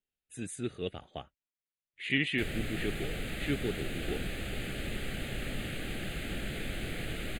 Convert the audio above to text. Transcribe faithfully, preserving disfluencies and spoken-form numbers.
自私合法化，时是福不是祸，是祸躲不过。